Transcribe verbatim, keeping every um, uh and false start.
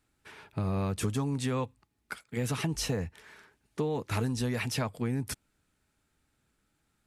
어, 조정 지역에서 한 채 또 다른 지역에 한 채 갖고 있는